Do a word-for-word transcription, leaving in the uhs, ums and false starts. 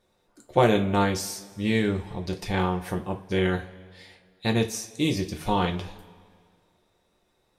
Quite a nice view of the town from up there, and it's easy to find.